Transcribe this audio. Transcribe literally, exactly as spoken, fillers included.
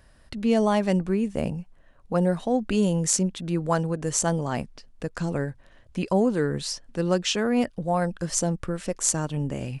to be alive and breathing, when her whole being seemed to be one with the sunlight, the color, the odors, the luxuriant warmth of some perfect Saturn day.